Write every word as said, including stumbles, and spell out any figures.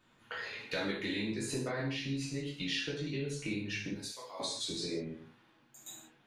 Damit gelingt es den beiden schließlich, die Schritte ihres Gegenspielers vorauszusehen.